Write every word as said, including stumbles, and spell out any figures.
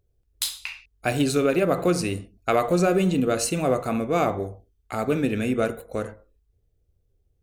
Ah'izooba ry'abakozi, abakozi abaingi nibasiimwa bakama baabo ahabw'emirimo ei barikukora.